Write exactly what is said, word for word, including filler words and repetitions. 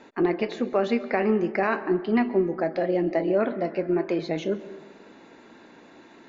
En aquest supòsit cal indicar en quina convocatòria anterior d'aquest mateix ajut